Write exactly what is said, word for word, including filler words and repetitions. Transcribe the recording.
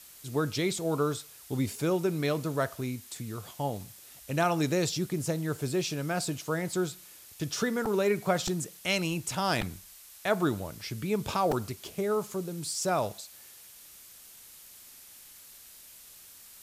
where Jase orders will be filled and mailed directly to your home. And not only this, you can send your physician a message for answers to treatment-related questions anytime. Everyone should be empowered to care for themselves.